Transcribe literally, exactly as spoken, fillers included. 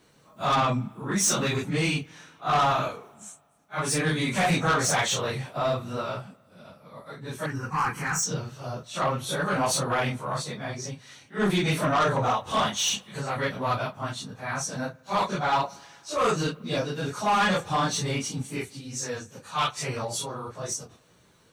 Um, recently with me, uh, I was interviewing Kathy Purvis, actually, of the, uh, a good friend of the podcast of uh, Charlotte Observer, and also writing for Our State Magazine. He interviewed me for an article about Punch, because I've written a lot about Punch in the past, and I talked about sort of the, you know, the, the decline of Punch in the eighteen fifties as the cocktail sort of replaced the